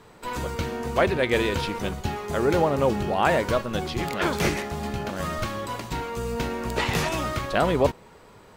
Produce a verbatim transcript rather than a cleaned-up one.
Why did I get the achievement? I really want to know why I got an achievement. Right. Tell me what